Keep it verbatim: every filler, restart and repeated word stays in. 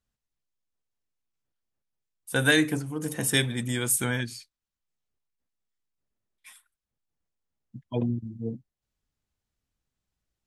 صدقني كانت المفروض تتحسب لي دي، بس ماشي.